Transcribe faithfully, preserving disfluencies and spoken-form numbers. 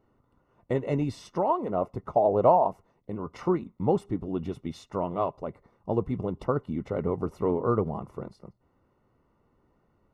And, and he's strong enough to call it off and retreat. Most people would just be strung up, like all the people in Turkey who tried to overthrow Erdogan, for instance.